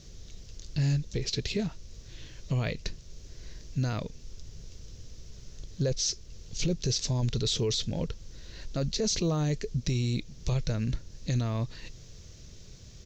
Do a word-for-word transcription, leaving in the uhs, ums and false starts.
and paste it here. Alright, now let's flip this form to the source mode. Now just like the button, you know,